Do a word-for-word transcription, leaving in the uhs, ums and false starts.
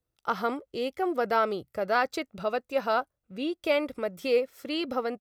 अहम् एकं वदामि कदाचित् भवत्यः वीकेण्ड् मध्ये फ्री भवन्ति